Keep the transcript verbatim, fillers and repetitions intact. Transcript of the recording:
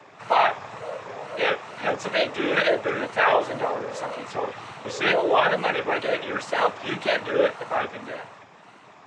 But to make do it at thirty thousand dollars or something. So you save a lot of money by getting it yourself. You can do it if I can do it.